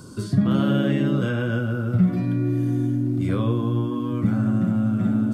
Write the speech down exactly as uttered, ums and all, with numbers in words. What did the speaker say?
Smile out your